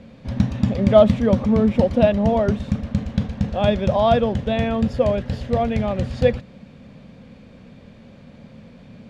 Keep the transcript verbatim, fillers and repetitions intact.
Industrial commercial ten horse. I have it idled down so it's running on a six.